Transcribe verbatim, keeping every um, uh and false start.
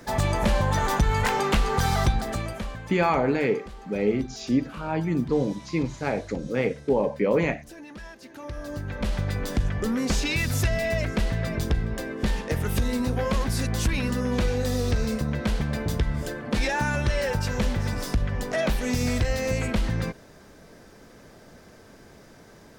第二类为其他运动竞赛种类或表演。